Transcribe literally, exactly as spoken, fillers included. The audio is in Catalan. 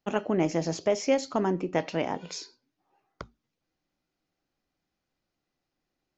No reconeix les espècies com a entitats reals.